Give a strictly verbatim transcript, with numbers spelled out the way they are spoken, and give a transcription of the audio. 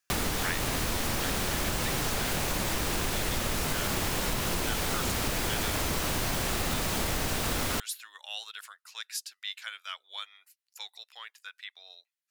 through all the different clicks to be kind of that one focal point that people